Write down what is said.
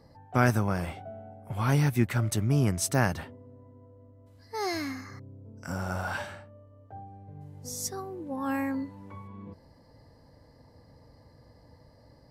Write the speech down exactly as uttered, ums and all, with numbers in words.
By the way, why have you come to me instead? uh... So warm.